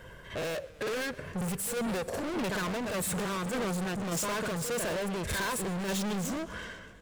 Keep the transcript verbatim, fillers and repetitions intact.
Euh, eux, victimes de coups, mais quand même, quand tu grandis dans une atmosphère comme ça, ça laisse des traces. Et imaginez-vous